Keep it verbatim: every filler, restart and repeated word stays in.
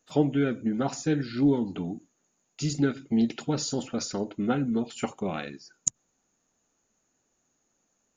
trente-deux avenue Marcel Jouhandeau, dix-neuf mille trois cent soixante Malemort-sur-Corrèze